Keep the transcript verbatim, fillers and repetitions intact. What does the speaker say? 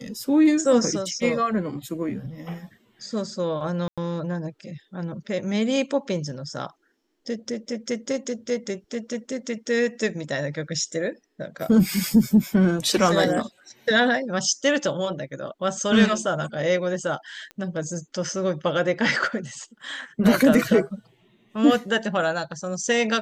そういうなんかそうそう一例があそう。るのもすごいよね。そうそう。あの、なんだっけ。あの、ペ、メリーポピンズのさ、てってってってってってってってってってってってってってみたいな曲知ってるなんか、うん、知ら知らない。ないな。知らないまあ知ってると思うんだけど、まあそうん。れをさ、なんか英語でさ、なんかずっとすごいバカでかい声でさ、バなんか歌う。カでかい声。もう、だってほら、なんかその声楽